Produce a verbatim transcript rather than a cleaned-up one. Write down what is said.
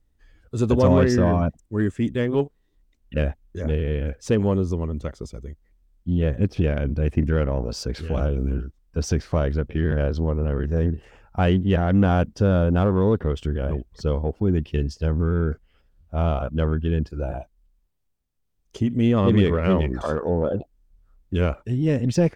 Is it the That's one where, your, where your feet dangle? Yeah. Yeah. Yeah, yeah, yeah. Same one as the one in Texas, I think. Yeah, it's yeah, and I think they're at all the Six Flags. Yeah. The Six Flags up here has one and everything. I yeah, I'm not uh, not a roller coaster guy, nope. So hopefully the kids never uh, never get into that. Keep me on maybe the a, ground. Yeah, yeah, exactly.